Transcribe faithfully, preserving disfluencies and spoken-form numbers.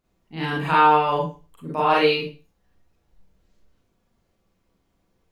and how your body